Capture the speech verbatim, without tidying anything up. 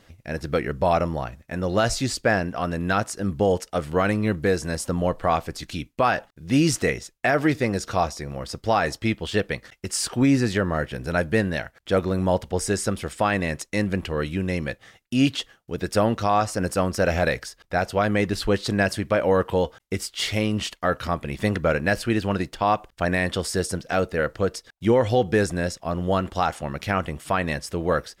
and it's about your bottom line. And the less you spend on the nuts and bolts of running your business, the more profits you keep. But these days, everything is costing more. Supplies, people, shipping. It squeezes your margins. And I've been there, juggling multiple systems for finance, inventory, you name it, each with its own costs and its own set of headaches. That's why I made the switch to NetSuite by Oracle. It's changed our company. Think about it. NetSuite is one of the top financial systems out there. It puts your whole business on one platform, accounting, finance, the works.